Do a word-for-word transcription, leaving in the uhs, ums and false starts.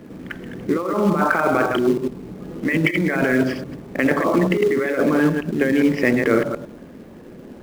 Lorong Bakar Batu, Mandarin Gardens, and a community development learning centre.